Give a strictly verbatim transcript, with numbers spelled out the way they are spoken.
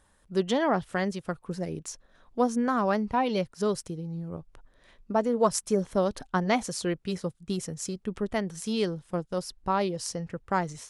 The general frenzy for crusades was now entirely exhausted in Europe, but it was still thought a necessary piece of decency to pretend zeal for those pious enterprises